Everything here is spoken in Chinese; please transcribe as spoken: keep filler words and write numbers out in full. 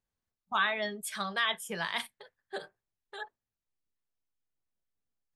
华人强大起来。